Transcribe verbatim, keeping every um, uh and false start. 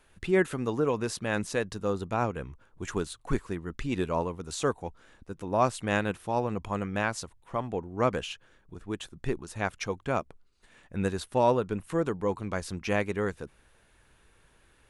peered from the little this man said to those about him, which was quickly repeated all over the circle, that the lost man had fallen upon a mass of crumbled rubbish with which the pit was half choked up, and that his fall had been further broken by some jagged earth.